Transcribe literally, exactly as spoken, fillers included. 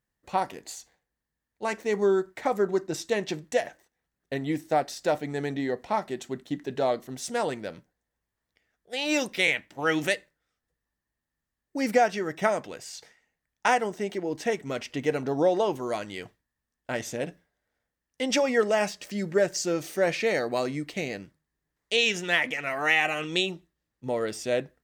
pockets, like they were covered with the stench of death, and you thought stuffing them into your pockets would keep the dog from smelling them. You can't prove it. We've got your accomplice. I don't think it will take much to get him to roll over on you, I said. Enjoy your last few breaths of fresh air while you can. He's not gonna rat on me, Morris said.